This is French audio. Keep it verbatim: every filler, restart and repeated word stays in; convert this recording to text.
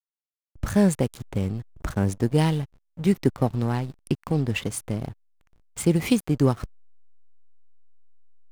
Prince d'Aquitaine, prince de Galles, duc de Cornouailles et comte de Chester. C'est le fils d'Édouard